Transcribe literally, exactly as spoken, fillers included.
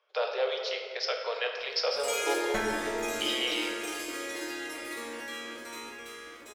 tal de Avicii que sacó Netflix hace muy poco y